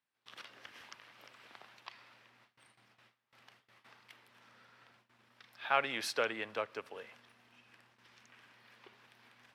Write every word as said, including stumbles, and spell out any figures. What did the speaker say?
How do you study inductively?